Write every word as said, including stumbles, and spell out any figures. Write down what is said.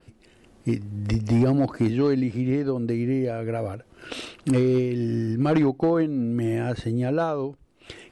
Y, digamos que yo elegiré dónde iré a grabar. El Mario Cohen me ha señalado